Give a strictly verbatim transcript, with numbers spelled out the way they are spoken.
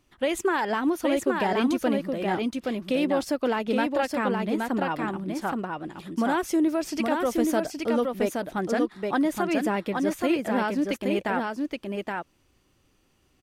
र यसमा लामो समयको ग्यारेन्टी पनि ग्यारेन्टी पनि केही वर्षको लागि मात्र काम हुने सम्भावना हुन्छ। मोनास युनिभर्सिटीका प्रोफेसर प्रोफेसर भन्छन् अन्य सबै जागिर जस्तै राजनीतिक नेता राजनीतिक नेता